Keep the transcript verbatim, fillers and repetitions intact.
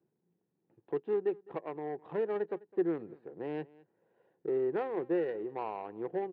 途中でかあの変えられちゃってるんですよね。えー、なので、今、日本